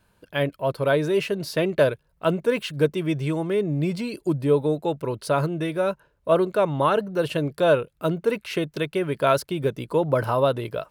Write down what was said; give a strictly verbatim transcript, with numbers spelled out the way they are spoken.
And ऑथोराइज़ेशन centre अंतरिक्ष गतिविधियों में निजी उद्योगों को प्रोत्साहन देगा और उनका मार्गदर्शन कर अंतरिक्ष क्षेत्र के विकास की गति को बढ़ावा देगा।